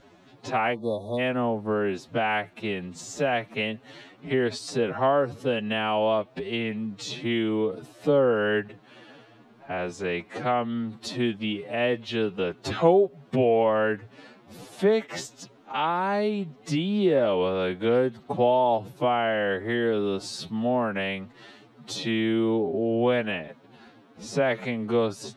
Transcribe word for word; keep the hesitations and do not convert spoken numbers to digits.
Tyga Hanover is back in second. Here's Siddhartha now up into third as they come to the edge of the tote board. Fixed Idea with a good qualifier here this morning to win it. Second goes